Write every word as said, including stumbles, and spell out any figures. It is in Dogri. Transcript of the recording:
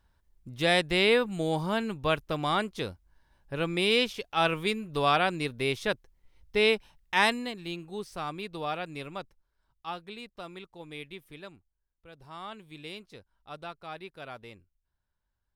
जयदेव मोहन वर्तमान च रमेश अरविंद द्वारा निर्देशत ते एन. लिंगुसामी द्वारा निर्मत अगली तमिल कॉमेडी फिल्म प्रधान विलेन च अदाकारी करा दे न।